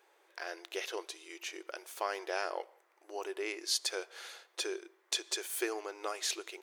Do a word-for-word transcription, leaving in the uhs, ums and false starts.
and get onto YouTube and find out what it is to to to, to film a nice looking